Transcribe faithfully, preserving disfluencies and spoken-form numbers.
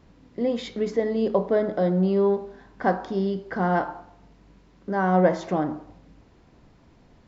Lige recently opened a new Yakizakana restaurant